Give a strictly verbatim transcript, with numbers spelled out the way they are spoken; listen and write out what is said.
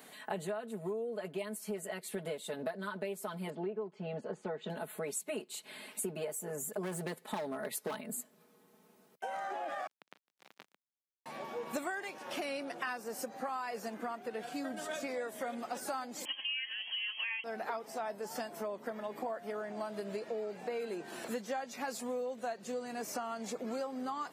A judge ruled against his extradition, but not based on his legal team's assertion of free speech. CBS's Elizabeth Palmer explains. The verdict came as a surprise and prompted a huge cheer from Assange outside the Central Criminal Court here in London, the Old Bailey. The judge has ruled that Julian Assange will not